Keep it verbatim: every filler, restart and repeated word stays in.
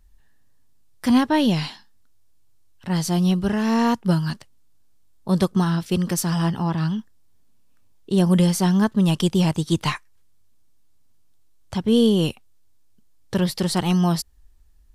Kenapa ya? Rasanya berat banget untuk maafin kesalahan orang yang udah sangat menyakiti hati kita. Tapi terus-terusan emosi.